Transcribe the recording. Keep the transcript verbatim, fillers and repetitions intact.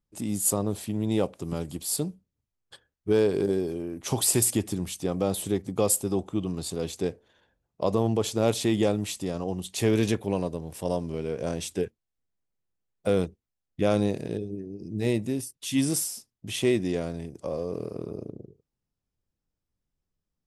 İsa'nın filmini yaptı Mel Gibson. Ve e, çok ses getirmişti yani ben sürekli gazetede okuyordum mesela işte adamın başına her şey gelmişti yani onu çevirecek olan adamın falan böyle yani işte evet yani e, neydi Jesus bir şeydi yani. Aa,